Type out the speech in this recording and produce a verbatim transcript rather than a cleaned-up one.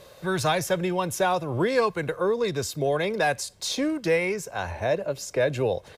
I seventy-one South reopened early this morning. That's two days ahead of schedule.